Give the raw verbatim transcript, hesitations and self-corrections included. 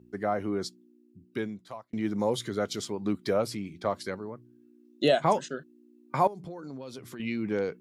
the guy who has been talking to you the most, because that's just what Luke does. He, he talks to everyone. Yeah, how, for sure. How important was it for you to